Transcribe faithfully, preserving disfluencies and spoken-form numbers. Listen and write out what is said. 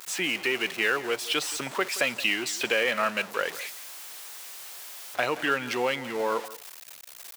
C, David here with just some quick thank yous today in our mid-break. I hope you're enjoying your